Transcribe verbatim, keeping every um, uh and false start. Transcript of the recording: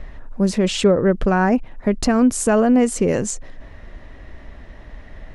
was her short reply, her tone sullen as his.